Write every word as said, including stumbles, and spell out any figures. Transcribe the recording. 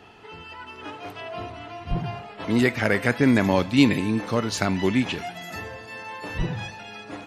این یک حرکت نمادینه، این کار سمبولیکه.